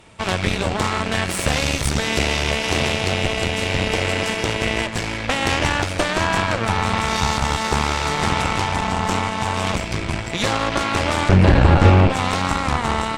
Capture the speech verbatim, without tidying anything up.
Wanna be the one that saves me. And after all, you're my wonder.